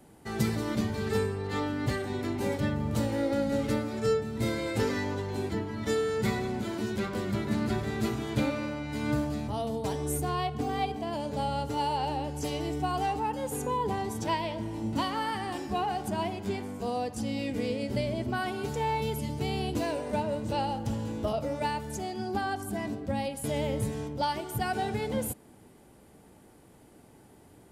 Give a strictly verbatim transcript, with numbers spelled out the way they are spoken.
Like summer in a